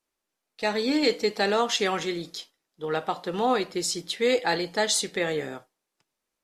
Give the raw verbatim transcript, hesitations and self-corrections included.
Carrier était alors chez Angélique, dont l'appartement était situé à l'étage supérieur.